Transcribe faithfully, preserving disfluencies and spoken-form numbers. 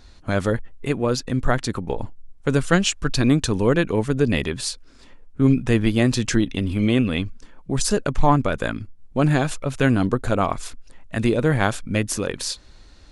However, it was impracticable, for the French, pretending to lord it over the natives, whom they began to treat inhumanely, were set upon by them, one half of their number cut off, and the other half made slaves.